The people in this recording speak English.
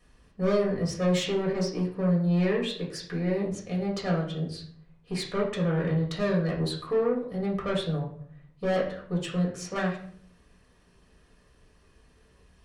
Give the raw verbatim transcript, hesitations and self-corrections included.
Then, as though she were his equal in years, experience, and intelligence, he spoke to her in a tone that was cool and impersonal, yet which went slack